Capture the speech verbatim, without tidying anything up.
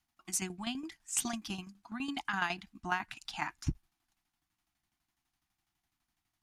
is a winged, slinking, green-eyed black cat.